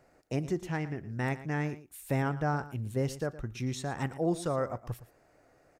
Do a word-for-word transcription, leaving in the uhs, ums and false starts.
entertainment magnate, founder, investor, producer, and also a prof-